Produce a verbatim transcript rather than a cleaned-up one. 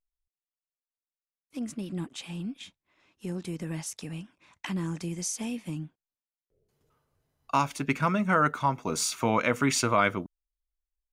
Things need not change. You'll do the rescuing, and I'll do the saving. After becoming her accomplice for every survivor